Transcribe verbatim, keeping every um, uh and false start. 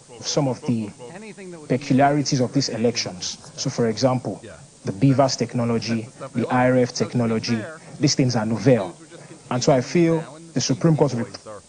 some of the peculiarities of these elections. So, for example, the BVAS technology, the I R F technology, these things are novel. And so I feel the Supreme Court